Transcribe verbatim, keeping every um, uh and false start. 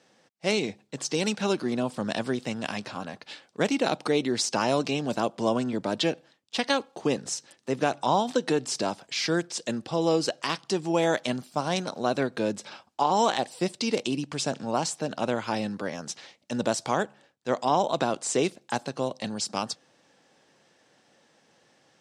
Hey, it's Danny Pellegrino from Everything Iconic. Ready to upgrade your style game without blowing your budget? Check out Quince. They've got all the good stuff, shirts and polos, activewear, and fine leather goods, all at fifty to eighty percent less than other high-end brands. And the best part? They're all about safe, ethical, and responsible.